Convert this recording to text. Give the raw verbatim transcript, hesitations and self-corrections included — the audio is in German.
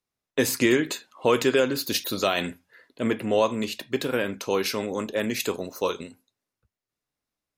Es gilt, heute realistisch zu sein, damit morgen nicht bittere Enttäuschung und Ernüchterung folgen.